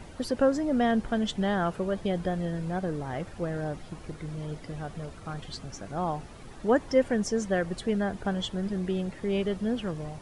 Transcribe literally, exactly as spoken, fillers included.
For supposing a man punished now for what he had done in another life, whereof he could be made to have no consciousness at all, what difference is there between that punishment and being created miserable?